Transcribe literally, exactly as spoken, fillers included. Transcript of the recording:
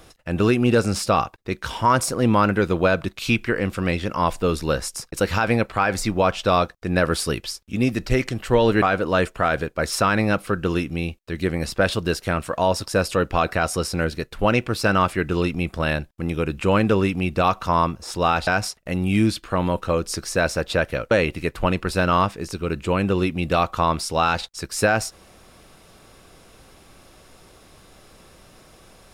And Delete Me doesn't stop. They constantly monitor the web to keep your information off those lists. It's like having a privacy watchdog that never sleeps. You need to take control of your private life private by signing up for Delete Me. They're giving a special discount for all Success Story podcast listeners. Get twenty percent off your Delete Me plan when you go to joindeleteme.com slash S and use promo code success at checkout. The way to get twenty percent off is to go to joindeleteme.com slash success.